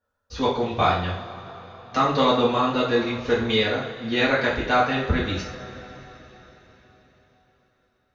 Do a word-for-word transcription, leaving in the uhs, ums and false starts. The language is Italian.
Sua compagna, tanto la domanda dell'infermiera gli era capitata imprevista.